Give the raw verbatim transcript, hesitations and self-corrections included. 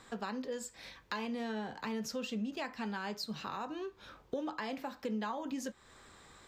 relevant ist, eine, einen Social-Media-Kanal zu haben, um einfach genau diese